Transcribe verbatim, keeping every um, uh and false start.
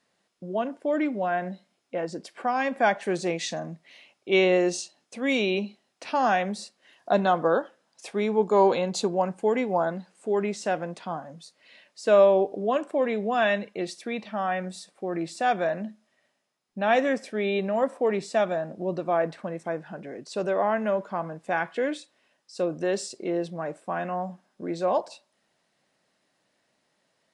one forty-one as its prime factorization is three times a number. three will go into one forty-one forty-seven times. So one forty-one is three times forty-seven. Neither three nor forty-seven will divide twenty-five hundred. So there are no common factors. So this is my final result.